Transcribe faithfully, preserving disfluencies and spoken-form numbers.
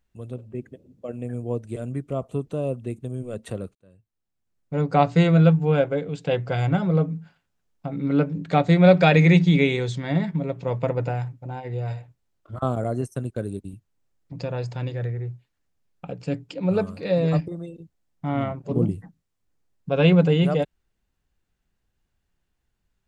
मतलब देखने पढ़ने में बहुत ज्ञान भी प्राप्त होता है और देखने में भी अच्छा लगता है। मतलब काफी मतलब वो है भाई उस टाइप का है ना, मतलब हम मतलब काफी मतलब कारीगरी की गई है उसमें, मतलब प्रॉपर बताया बनाया गया है। हाँ, राजस्थानी कारीगरी। अच्छा राजस्थानी कारीगरी। अच्छा क्या- मतलब हाँ, यहाँ अ, पे मैं। हाँ हम्म, बोलो। बोलिए। बताइए बताइए यहाँ क्या।